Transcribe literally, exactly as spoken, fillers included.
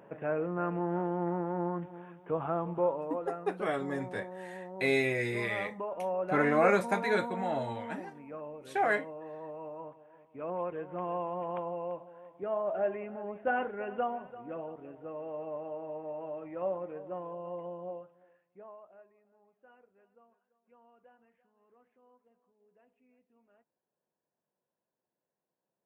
Realmente. Eh, pero el oro estático es como... Eh, sure.